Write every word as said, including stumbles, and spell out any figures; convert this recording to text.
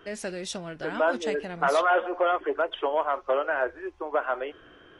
صدای شما رو دارم. متشکرم. سلام عرض می‌کنم خدمت شما همکاران عزیزتون و همه